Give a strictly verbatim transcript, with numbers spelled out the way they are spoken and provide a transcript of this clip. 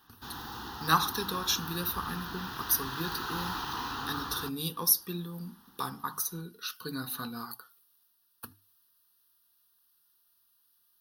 Nach der deutschen Wiedervereinigung absolvierte er eine Trainee-Ausbildung beim Axel Springer Verlag.